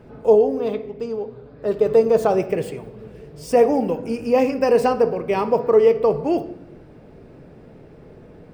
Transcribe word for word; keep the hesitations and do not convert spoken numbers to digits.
o un ejecutivo el que tenga esa discreción. Segundo, y, y es interesante porque ambos proyectos buscan